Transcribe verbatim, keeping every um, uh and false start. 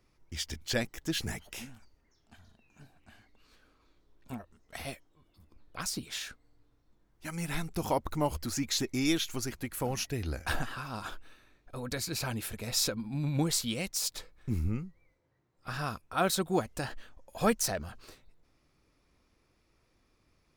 ist der Jack der Schneck. Hä? Was ist? Ja, wir haben doch abgemacht, du seist der Erste, der sich dir vorstellen. Aha. Oh, das, das habe ich vergessen. Muss ich jetzt? Mhm. Aha, also gut. Heute zusammen.